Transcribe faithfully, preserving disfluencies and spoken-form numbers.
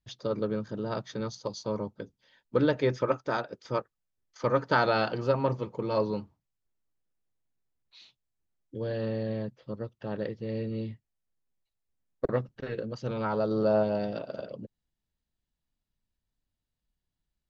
قشطة، يلا بينا نخليها أكشن يا اسطى، إثارة وكده. بقول لك إيه، اتفرجت على اتفر- اتفرجت على أجزاء مارفل كلها أظن. واتفرجت على إيه تاني؟ اتفرجت مثلا على ال